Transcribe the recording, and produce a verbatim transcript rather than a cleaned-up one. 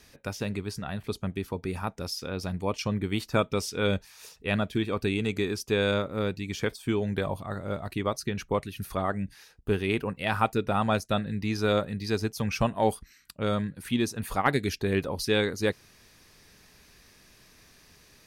dass er einen gewissen Einfluss beim B V B hat, dass äh, sein Wort schon Gewicht hat, dass äh, er natürlich auch derjenige ist, der äh, die Geschäftsführung, der auch äh, Aki Watzke in sportlichen Fragen berät, und er hatte damals dann in dieser, in dieser Sitzung schon auch ähm, vieles in Frage gestellt, auch sehr, sehr